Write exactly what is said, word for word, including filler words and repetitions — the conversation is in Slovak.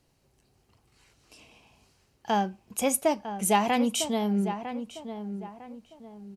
Cesta k zahraničnému